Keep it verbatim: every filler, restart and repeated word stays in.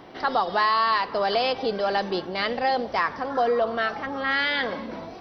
เขาบอกว่าตัวเลขฮินดูอาราบิกนั้นเริ่มจากข้างบนลงมาข้างล่าง